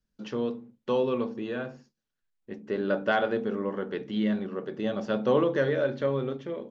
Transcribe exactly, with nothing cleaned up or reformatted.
hecho todos los días, este, en la tarde, pero lo repetían y repetían. O sea, todo lo que había del Chavo del Ocho